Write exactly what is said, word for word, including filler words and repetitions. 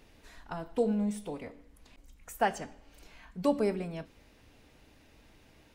э, томную историю. Кстати, до появления